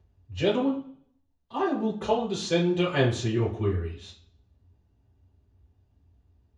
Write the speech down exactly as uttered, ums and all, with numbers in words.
Gentlemen, I will condescend to answer your queries.